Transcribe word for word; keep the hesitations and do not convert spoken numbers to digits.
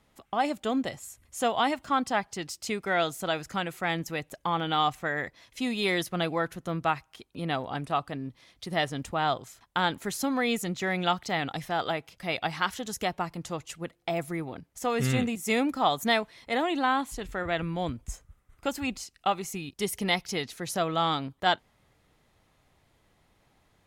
I have done this. So I have contacted two girls that I was kind of friends with on and off for a few years when I worked with them back, you know, I'm talking two thousand twelve. And for some reason during lockdown, I felt like, okay, I have to just get back in touch with everyone. So I was mm. doing these Zoom calls. Now, it only lasted for about a month because we'd obviously disconnected for so long that